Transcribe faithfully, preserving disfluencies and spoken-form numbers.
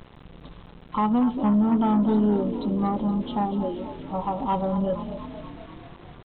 Ovens are no longer used in modern Chinese or have other meanings.